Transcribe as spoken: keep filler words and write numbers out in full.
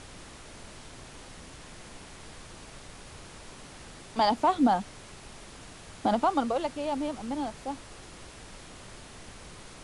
ما انا فاهمه، ما انا فاهمه، انا بقول لك هي هي مأمنه نفسها.